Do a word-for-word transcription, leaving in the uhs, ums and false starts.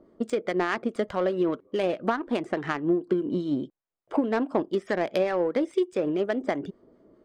มีเจตนาที่จะทรยศและวางแผนสังหารหมู่ตื่มอีกผู้นำของอิสราเอลได้ชี้แจงในวันจันทร์ที่